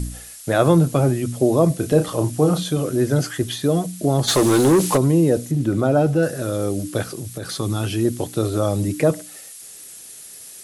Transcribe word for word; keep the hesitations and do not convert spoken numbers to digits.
Mais avant de parler du programme, peut-être un point sur les inscriptions. Où en sommes-nous? Combien y a-t-il de malades euh, ou, per ou personnes âgées, porteuses de handicap